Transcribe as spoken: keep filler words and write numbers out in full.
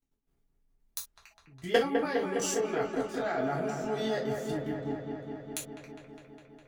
Dua mman no so na Petra n'ahosuo yɛ efi bi po.